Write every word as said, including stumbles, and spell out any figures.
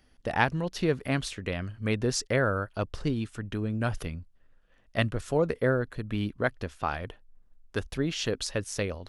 The Admiralty of Amsterdam made this error a plea for doing nothing, and before the error could be rectified, the three ships had sailed.